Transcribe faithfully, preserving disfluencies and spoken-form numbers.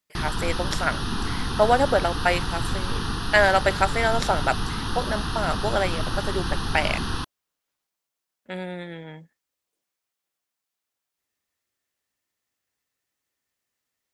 คาเฟต้องสั่ง เพราะว่าถ้าเกิดเราไปคาเฟ เออ เราไปคาเฟแล้วเราสั่งแบบพวกน้ำเปล่า พวกอะไรอย่างเงี้ย มันก็จะดูแปลก ๆ อืม